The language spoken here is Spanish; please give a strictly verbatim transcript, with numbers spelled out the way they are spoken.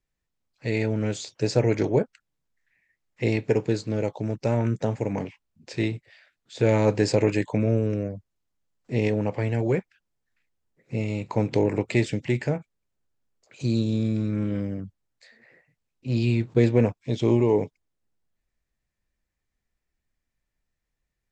eh, uno es desarrollo web, eh, pero pues no era como tan, tan formal, ¿sí? O sea, desarrollé como eh, una página web eh, con todo lo que eso implica y, y pues bueno, eso duró,